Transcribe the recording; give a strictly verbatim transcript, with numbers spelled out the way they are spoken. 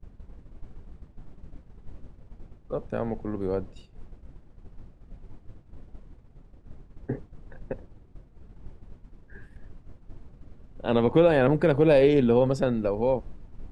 بالظبط يا عم، كله بيودي. انا باكلها يعني، ممكن اكلها ايه اللي هو مثلا لو هو